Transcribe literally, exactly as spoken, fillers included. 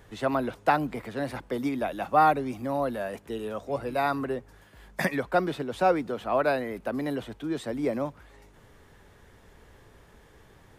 Se llaman los tanques, que son esas películas, las Barbies, ¿no? La, este, los Juegos del Hambre. Los cambios en los hábitos, ahora eh, también en los estudios salía, ¿no?